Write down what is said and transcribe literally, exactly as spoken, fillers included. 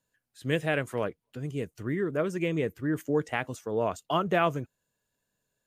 Smith had him for like, I think he had three or that was the game he had three or four tackles for loss on Dalvin.